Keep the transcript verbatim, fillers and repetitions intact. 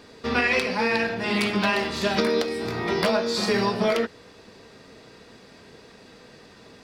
May have many mansions, but silver